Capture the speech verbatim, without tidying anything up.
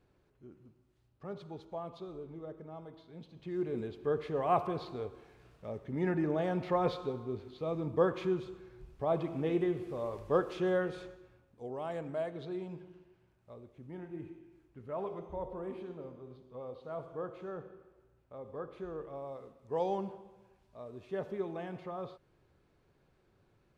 The, the principal sponsor of the New Economics Institute and its Berkshire office, the uh, Community Land Trust of the Southern Berkshires, Project Native, uh, Berkshires, Orion Magazine, uh, the Community Development Corporation of uh, South Berkshire, uh, Berkshire uh, Grown, uh, the Sheffield Land Trust.